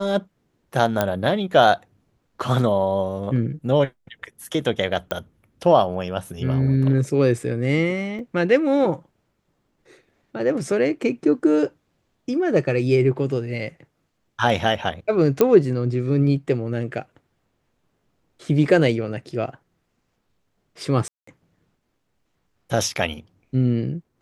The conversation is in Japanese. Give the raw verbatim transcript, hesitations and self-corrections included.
あったなら何か、この、うん。能力つけときゃよかったとは思いますね、う今思うと。ーん、そうですよね。まあでも、まあでもそれ結局、今だから言えることで、はいはいはい。多分当時の自分に言ってもなんか響かないような気はします。確かに。うん。